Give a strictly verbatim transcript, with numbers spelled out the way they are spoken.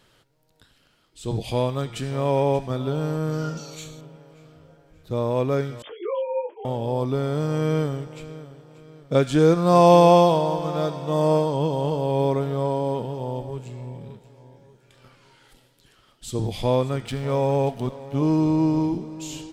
سبحانك يا ملك تعالى مالك أجرنا من النار يا مجيب سبحانك يا قدوس